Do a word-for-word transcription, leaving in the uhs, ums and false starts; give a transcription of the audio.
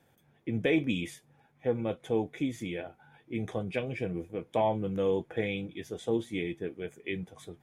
In babies, hematochezia in conjunction with abdominal pain is associated with intoxication.